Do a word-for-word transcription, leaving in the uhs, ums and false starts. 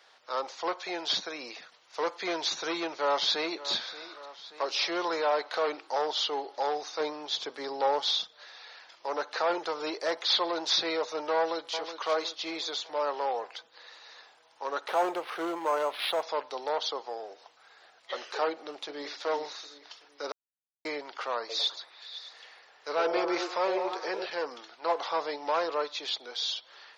And Philippians three. Philippians three and verse eight. But surely I count also all things to be loss on account of the excellency of the knowledge of Christ Jesus my Lord, on account of whom I have suffered the loss of all, and count them to be filth, that I may be in Christ, that I may be found in him, not having my righteousness,